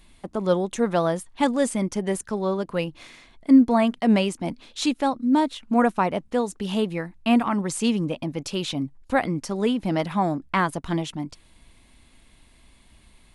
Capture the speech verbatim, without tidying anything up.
The little Travillas had listened to this colloquy in blank amazement. She felt much mortified at Phil's behavior, and on receiving the invitation, threatened to leave him at home as a punishment.